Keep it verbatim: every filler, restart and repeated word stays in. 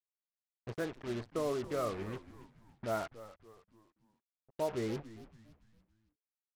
essentially the story goes that Bobby